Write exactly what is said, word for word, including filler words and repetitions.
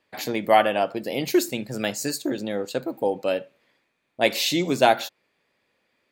actually brought it up. It's interesting because my sister is neurotypical, but like she was actually